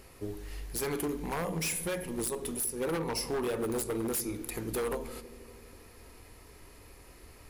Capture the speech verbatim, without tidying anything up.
زي ما تقول ما مش فاكر بالظبط، بس غالبا مشهور يعني بالنسبة للناس اللي بتحب تقرا.